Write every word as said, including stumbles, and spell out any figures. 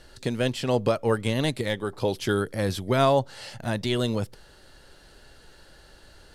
conventional but organic agriculture as well, uh, dealing with